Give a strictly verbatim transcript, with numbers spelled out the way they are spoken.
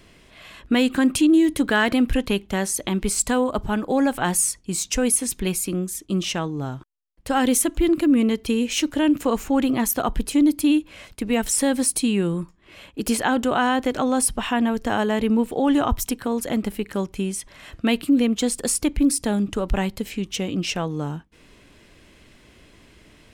May He continue to guide and protect us and bestow upon all of us His choicest blessings, inshallah. To our recipient community, shukran for affording us the opportunity to be of service to you. It is our dua that Allah subhanahu wa ta'ala remove all your obstacles and difficulties, making them just a stepping stone to a brighter future, inshallah.